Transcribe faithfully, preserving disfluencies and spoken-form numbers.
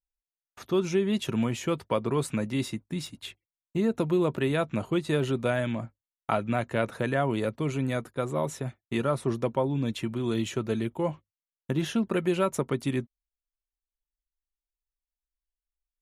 В тот же вечер мой счет подрос на десять тысяч, и это было приятно, хоть и ожидаемо. Однако от халявы я тоже не отказался, и раз уж до полуночи было еще далеко, решил пробежаться по территории.